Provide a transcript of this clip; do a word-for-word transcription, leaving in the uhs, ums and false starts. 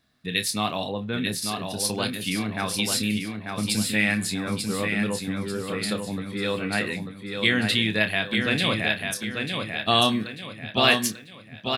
that it's not all of them. It's, it's not it's all a select of few, and how he's seen Clemson fans, you know, throw up the middle finger, throw stuff on the field, and I guarantee you that happens. I know it happens. I know it happens. Um, but but